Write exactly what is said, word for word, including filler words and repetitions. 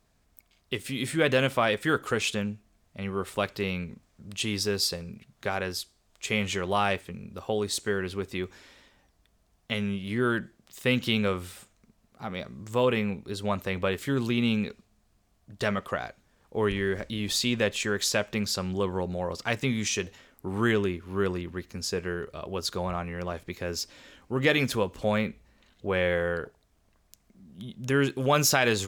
if you if you identify, if you're a Christian and you're reflecting Jesus and God has changed your life and the Holy Spirit is with you, and you're thinking of, I mean, voting is one thing, but if you're leaning Democrat or you you see that you're accepting some liberal morals, I think you should really, really reconsider uh, what's going on in your life, because we're getting to a point where there's one side is